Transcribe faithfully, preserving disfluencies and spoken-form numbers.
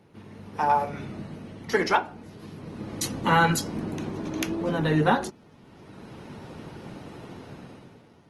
um, trigger trap, and when I do that,